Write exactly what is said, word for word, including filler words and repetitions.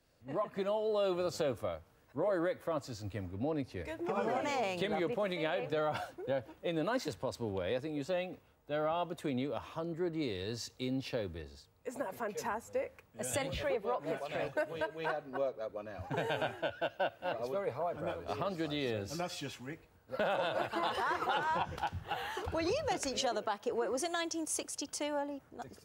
Rocking all over the sofa. Roy, Rick, Francis and Kim, good morning to you. Good morning. Good morning. Kim, Lovely you're pointing out there are, there, in the nicest possible way, I think you're saying there are between you a hundred years in showbiz. Isn't that fantastic? Yeah. A century of rock history. we, we hadn't worked that one out. It's very highbrow. A hundred years. And that's just Rick. Well, you met each other back at... Was it nineteen sixty-two, early?